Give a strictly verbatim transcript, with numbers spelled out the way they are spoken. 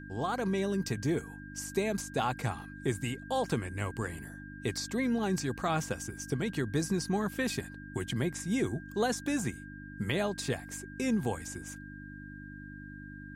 A lot of mailing to do. Stamps dot com is the ultimate no-brainer. It streamlines your processes to make your business more efficient, which makes you less busy. Mail checks, invoices,